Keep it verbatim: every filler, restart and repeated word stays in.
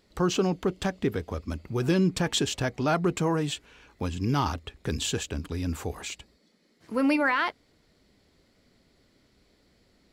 personal protective equipment within Texas Tech laboratories was not consistently enforced. When we were at